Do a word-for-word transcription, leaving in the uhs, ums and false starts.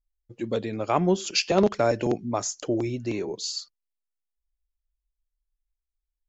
über den Ramus Sternocleidomastoideus.